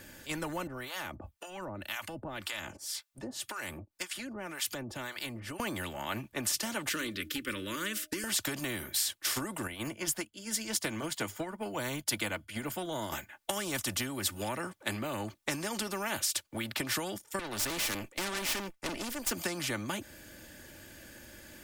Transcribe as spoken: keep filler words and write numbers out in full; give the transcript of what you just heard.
in the Wondery app or on Apple Podcasts. This spring, if you'd rather spend time enjoying your lawn instead of trying to keep it alive, there's good news. TruGreen is the easiest and most affordable way to get a beautiful lawn. All you have to do is water and mow, and they'll do the rest. Weed control, fertilization, aeration, and even some things you might